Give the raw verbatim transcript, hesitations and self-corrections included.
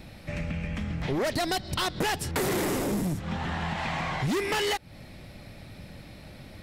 ወደ መጣበት ይመለስ